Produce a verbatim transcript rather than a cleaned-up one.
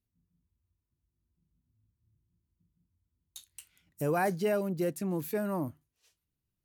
Ẹ̀wà jẹ́ oúnjẹ tí mo fẹ́ràn.